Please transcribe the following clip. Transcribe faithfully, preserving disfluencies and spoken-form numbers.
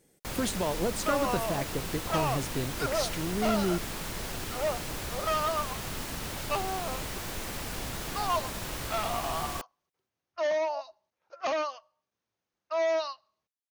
First of all, let's start with the fact that Bitcoin has been extremely...